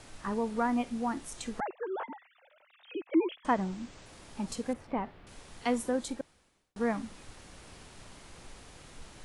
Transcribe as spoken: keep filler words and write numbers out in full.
I will run at once to suddenly, and took a step, as though to go to the room.